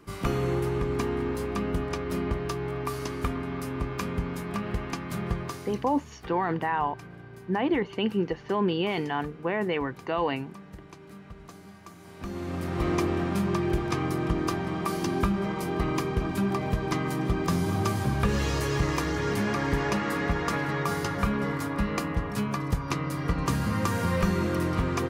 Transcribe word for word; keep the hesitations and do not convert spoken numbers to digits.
They both stormed out, neither thinking to fill me in on where they were going.